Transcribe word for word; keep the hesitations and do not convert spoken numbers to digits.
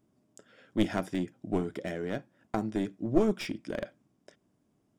We have the work area and the worksheet layer.